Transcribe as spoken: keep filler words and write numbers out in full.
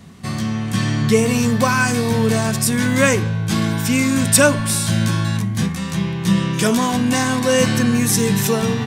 Getting wild after a few toasts. Come on now, let the music flow.